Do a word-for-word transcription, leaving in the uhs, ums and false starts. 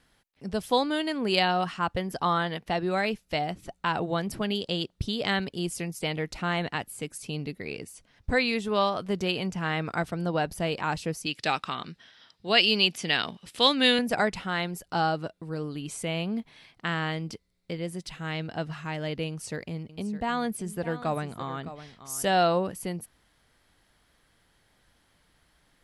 The full moon in Leo happens on February fifth at one twenty-eight p.m. Eastern Standard Time at sixteen degrees. Per usual, the date and time are from the website astroseek dot com. What you need to know. Full moons are times of releasing, and it is a time of highlighting certain imbalances that are going on. So, since